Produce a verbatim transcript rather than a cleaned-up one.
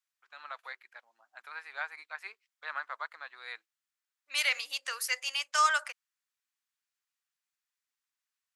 Usted no me la puede quitar, mamá. Entonces, si vas a seguir así, voy a llamar a mi papá que me ayude él. Mire, mijito, usted tiene todo lo que